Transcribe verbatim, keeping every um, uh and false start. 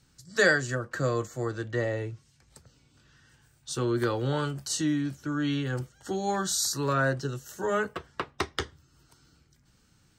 There's your code for the day. So we go one, two, three, and four. Slide to the front.